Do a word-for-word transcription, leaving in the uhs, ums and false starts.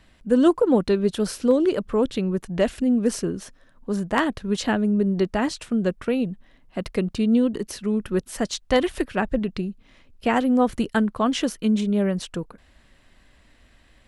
The locomotive, which was slowly approaching with deafening whistles, was that which, having been detached from the train, had continued its route with such terrific rapidity, carrying off the unconscious engineer and stoker.